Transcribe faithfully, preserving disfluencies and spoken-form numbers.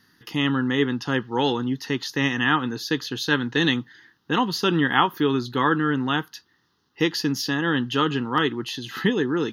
Cameron Maybin type role and you take Stanton out in the sixth or seventh inning, then all of a sudden your outfield is Gardner in left, Hicks in center, and Judge in right, which is really, really